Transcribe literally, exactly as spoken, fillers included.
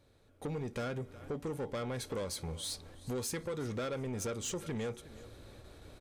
comunitário ou Provopar mais próximos. Você pode ajudar a amenizar o sofrimento